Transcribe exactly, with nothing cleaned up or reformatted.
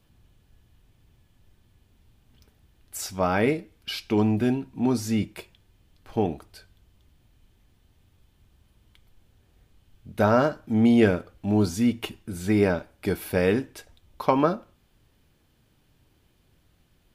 Zwei Stunden Musik. Punkt. Da mir Musik sehr gefällt, Komma,